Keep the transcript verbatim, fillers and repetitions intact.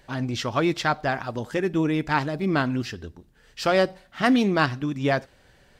اندیشه های چپ در اواخر دوره پهلوی ممنوع شده بود. شاید همین محدودیت